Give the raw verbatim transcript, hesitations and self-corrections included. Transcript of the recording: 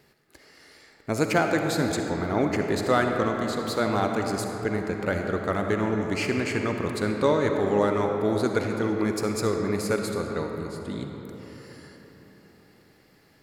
Na začátek musím připomenout, že pěstování konopí s obsahem látek ze skupiny tetrahydrokanabinolu vyšším než jedno procento je povoleno pouze držitelům licence od Ministerstva zdravotnictví.